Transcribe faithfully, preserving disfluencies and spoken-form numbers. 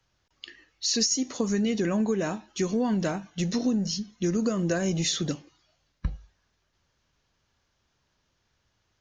Ceux-ci provenaient de l'Angola, du Rwanda, du Burundi, de l'Ouganda et du Soudan.